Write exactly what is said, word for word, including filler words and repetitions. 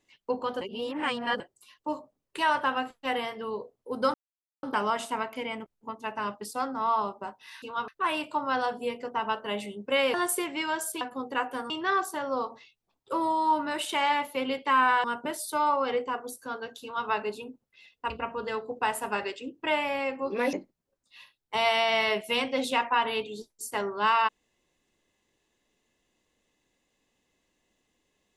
por conta da Guima ainda, porque ela estava querendo, o dono da loja estava querendo contratar uma pessoa nova. Uma... Aí, como ela via que eu estava atrás de um emprego, ela se viu assim, contratando. Nossa, Elô, o meu chefe, ele tá uma pessoa, ele tá buscando aqui uma vaga de para poder ocupar essa vaga de emprego. Mas... É, vendas de aparelhos de celular.